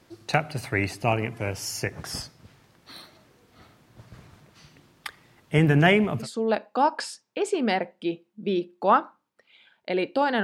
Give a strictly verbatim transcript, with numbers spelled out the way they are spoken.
chapter three, starting at verse six. In the name of... Sulle kaksi esimerkkiviikkoa. Eli toinen